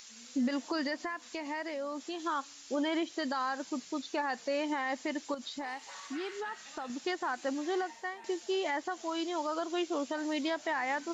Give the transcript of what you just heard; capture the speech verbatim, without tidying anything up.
बिल्कुल, जैसे आप कह रहे हो कि हाँ, उन्हें रिश्तेदार कुछ-कुछ कहते हैं, फिर कुछ है। ये बात सबके साथ है, मुझे लगता है क्योंकि ऐसा कोई नहीं होगा अगर कोई सोशल मीडिया पे आया तो